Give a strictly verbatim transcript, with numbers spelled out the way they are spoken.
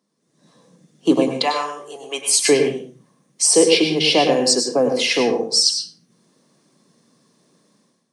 He went down in midstream, searching the shadows of both shores.